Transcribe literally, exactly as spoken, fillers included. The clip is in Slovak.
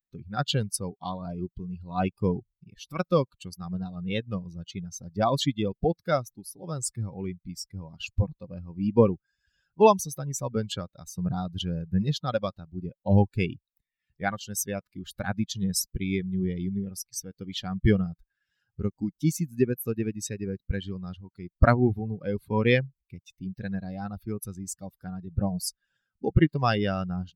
to ich nadšencov, ale aj úplných lajkov. Je štvrtok, čo znamená len jedno, začína sa ďalší diel podcastu Slovenského olympijského a športového výboru. Volám sa Stanislav Benčat a som rád, že dnešná debata bude o hokeji. Vianočné sviatky už tradične spríjemňuje juniorský svetový šampionát. V roku devätnásťstodeväťdesiatdeväť prežil náš hokej prvú vlnu eufórie, keď tým trénera Jána Filca získal v Kanade bronz. Bol pritom aj náš